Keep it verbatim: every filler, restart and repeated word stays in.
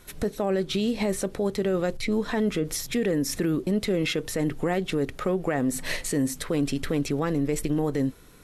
Pathology has supported over two hundred students through internships and graduate programs since twenty twenty-one, investing more than